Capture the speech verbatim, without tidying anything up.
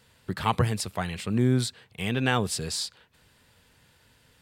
For comprehensive financial news and analysis,